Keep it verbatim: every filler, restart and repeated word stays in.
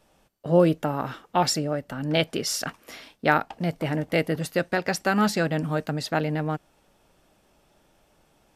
hoitaa asioitaan netissä. Ja nettihän nyt ei tietysti ole pelkästään asioiden hoitamisväline, vaan